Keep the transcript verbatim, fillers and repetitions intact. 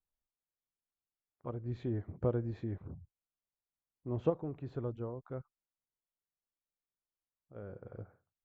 Pare di sì, pare di sì. Non so con chi se la gioca. Eh,